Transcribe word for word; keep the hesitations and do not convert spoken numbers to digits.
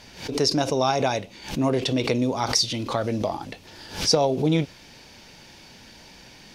with this methyl iodide in order to make a new oxygen carbon bond. So when you